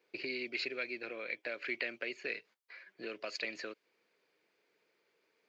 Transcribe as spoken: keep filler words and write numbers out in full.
দেখি বেশিরভাগই ধরো একটা ফ্রি টাইম পাইছে যে ওর পাঁচ টাইম